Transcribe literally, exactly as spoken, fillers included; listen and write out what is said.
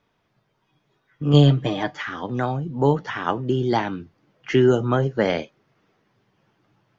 Nghe mẹ Thảo nói bố Thảo đi làm trưa mới về